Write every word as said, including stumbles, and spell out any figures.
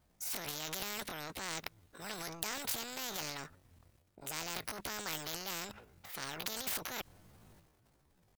सूर्यग्रहण पळोवपाक म्हूण मुद्दाम चेन्नय गेल्लो, जाल्यार कुपां मांडिल्ल्यान फावट गेली फुकट.